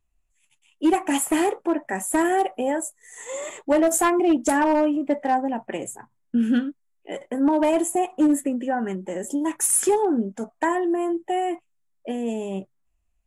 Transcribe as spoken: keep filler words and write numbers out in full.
Ir a cazar por cazar es, huelo sangre y ya voy detrás de la presa. Uh-huh. Es moverse instintivamente, es la acción totalmente eh,